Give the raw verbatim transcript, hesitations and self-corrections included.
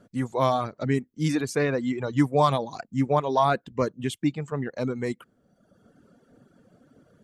You've, uh, I mean, easy to say that you, you know you've won a lot. You won a lot, but just speaking from your M M A